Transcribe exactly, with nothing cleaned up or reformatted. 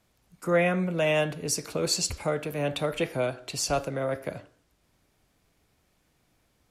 Graham Land is the closest part of Antarctica to South America.